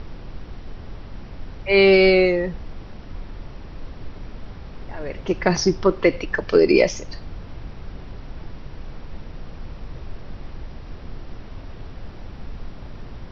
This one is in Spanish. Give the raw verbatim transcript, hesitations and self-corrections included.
Eh, a ver, ¿qué caso hipotético podría ser?